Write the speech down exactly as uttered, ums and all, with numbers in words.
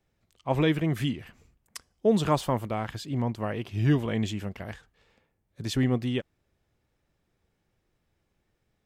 Aflevering vier. Onze gast van vandaag is iemand waar ik heel veel energie van krijg. Het is zo iemand die